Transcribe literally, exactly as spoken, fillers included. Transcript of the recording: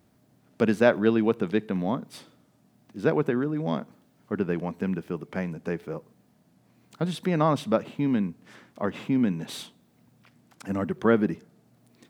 But is that really what the victim wants? Is that what they really want? Or do they want them to feel the pain that they felt? I'm just being honest about human, our humanness and our depravity.